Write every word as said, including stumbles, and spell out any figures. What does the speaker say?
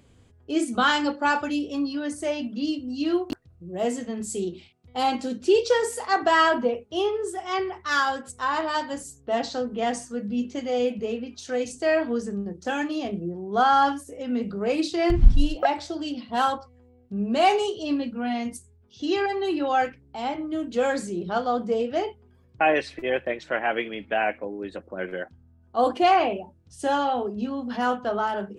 Is buying a property in U S A give you residency? And to teach us about the ins and outs, I have a special guest with me today, David Traister, who's an attorney and he loves immigration. He actually helped many immigrants here in New York and New Jersey. Hello, David. Hi, Esphir. Thanks for having me back. Always a pleasure. Okay, so you've helped a lot of